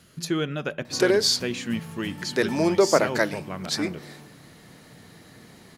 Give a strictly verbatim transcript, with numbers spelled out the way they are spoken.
Del mundo para Cali, ¿sí?